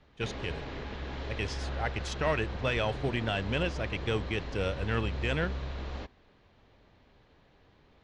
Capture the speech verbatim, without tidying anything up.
Just kidding. I could, I could start it and play all forty-nine minutes. I could go get uh, an early dinner.